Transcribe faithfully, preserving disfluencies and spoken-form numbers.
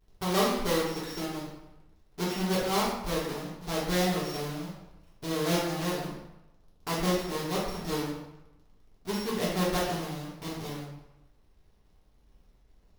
A love story succeeded, which was at last broken by Brando saying, in a lazy manner, I don't know what to do. This was echoed back to me and him.